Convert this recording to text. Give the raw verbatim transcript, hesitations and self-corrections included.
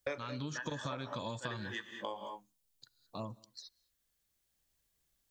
ما عندوش قوة خارقة، اه فاهمة. اه اه